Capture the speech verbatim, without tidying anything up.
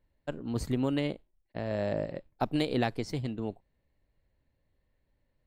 मुस्लिमों ने अपने इलाके से हिंदुओं को